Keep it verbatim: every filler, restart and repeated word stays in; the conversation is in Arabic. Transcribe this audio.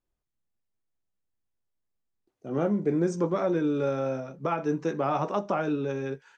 تمام. بالنسبة بقى لل بعد انت بقى هتقطع ال-